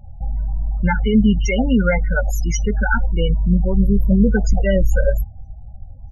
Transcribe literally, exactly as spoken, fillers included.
Nachdem die Jamie Records die Stücke ablehnten, wurden sie von Liberty Bell veröffentlicht.